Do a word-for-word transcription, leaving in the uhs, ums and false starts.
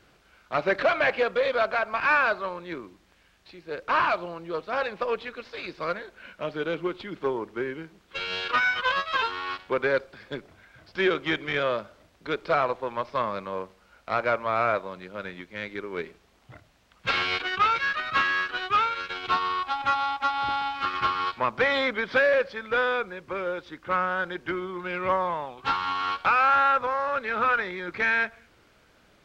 I said, come back here, baby. I got my eyes on you. She said, eyes on you? I said, I didn't thought you could see, sonny. I said, that's what you thought, baby. But that still get me a good title for my song, you know. I got my eyes on you, honey. You can't get away. My baby said she loved me, but she trying to do me wrong. Eyes on you, honey. You can't